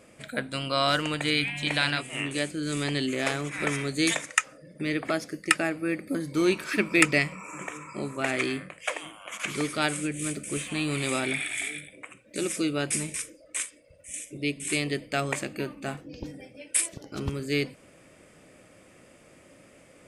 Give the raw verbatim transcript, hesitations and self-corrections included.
कर दूंगा। और मुझे एक चीज़ लाना भूल गया था जो मैंने ले आया हूँ, पर मुझे मेरे पास कितने कारपेट, बस दो ही कारपेट हैं। ओ भाई दो कारपेट में तो कुछ नहीं होने वाला। चलो कोई बात नहीं, देखते हैं जितना हो सके उतना। अब मुझे